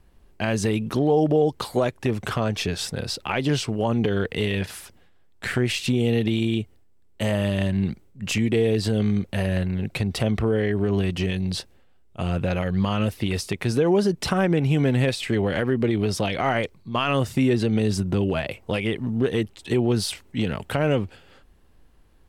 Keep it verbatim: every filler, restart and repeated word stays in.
as a global collective consciousness, I just wonder if Christianity and Judaism and contemporary religions uh, that are monotheistic, because there was a time in human history where everybody was like, all right, monotheism is the way. Like it, it, it was, you know, kind of